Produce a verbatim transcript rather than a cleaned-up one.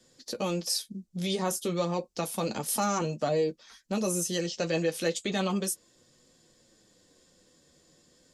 Und wie hast du überhaupt davon erfahren? Weil, ne, das ist sicherlich, da werden wir vielleicht später noch ein bisschen